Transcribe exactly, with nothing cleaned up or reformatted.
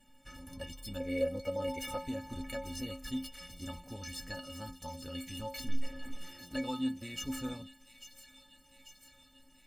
La victime avait notamment été frappée à coups de câbles électriques. Il encourt jusqu'à vingt ans de réclusion criminelle. La grogne des chauffeurs